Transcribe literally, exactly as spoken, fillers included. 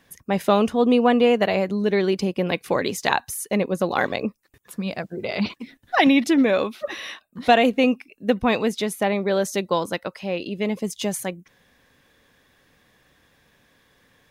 My phone told me one day that I had literally taken like forty steps, and it was alarming. It's me every day. I need to move. But I think the point was just setting realistic goals. Like, okay, even if it's just like